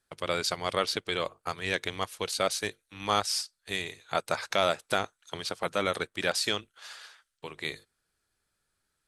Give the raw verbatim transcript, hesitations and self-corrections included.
para desamarrarse, pero a medida que más fuerza hace, más eh, atascada está, comienza a faltar la respiración, porque